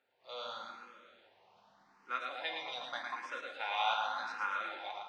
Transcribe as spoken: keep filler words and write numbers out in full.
เออแล้วให้ไม่มีไปคอนเสิร์ตช้าตั้งแต่เช้าอยู่ป่ะ